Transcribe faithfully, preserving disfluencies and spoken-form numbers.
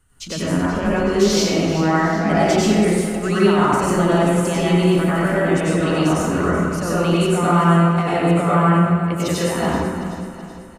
She doesn't have to put up with this shit anymore. And then she hears three knocks, and Lena is standing in front of her, and there's nobody else in the room. So Nate's gone, Edward's gone, it's just them.